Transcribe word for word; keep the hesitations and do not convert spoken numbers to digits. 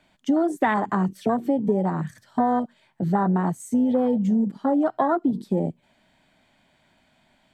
جز در اطراف درخت‌ها و مسیر جوب‌های آبی که